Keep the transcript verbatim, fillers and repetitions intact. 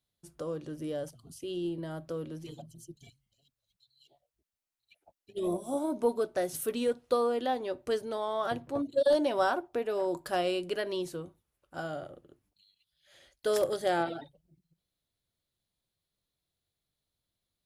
todos los días cocina, todos los días necesita. No, Bogotá es frío todo el año, pues no al punto de nevar, pero cae granizo. Ah, todo, o sea,